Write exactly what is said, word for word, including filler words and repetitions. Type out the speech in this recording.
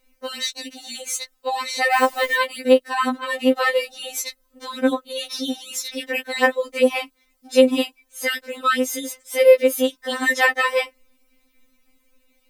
और शराब बनाने में काम आने वाले यीस्ट दोनों एक ही यीस्ट के प्रकार होते हैं, जिन्हें सैक्रोमाइसिस सेरेविसी कहा जाता है।